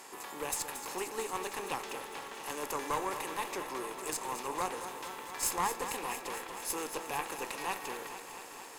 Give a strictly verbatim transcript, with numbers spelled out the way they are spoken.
rests completely on the conductor and that the lower connector groove is on the rudder. Slide the connector so that the back of the connector